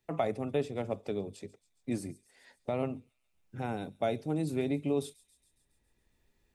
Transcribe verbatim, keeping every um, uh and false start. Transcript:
পাইথনটাই শেখা সব থেকে উচিত, ইজি। কারণ হ্যাঁ, পাইথন ইজ ভেরি ক্লোজ।